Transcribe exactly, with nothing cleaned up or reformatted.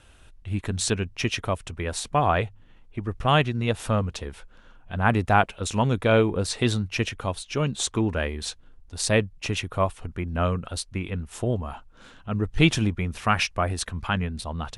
he considered Chichikov to be a spy, he replied in the affirmative, and added that as long ago as his and Chichikov's joint school days, the said Chichikov had been known as the Informer, and repeatedly been thrashed by his companions on that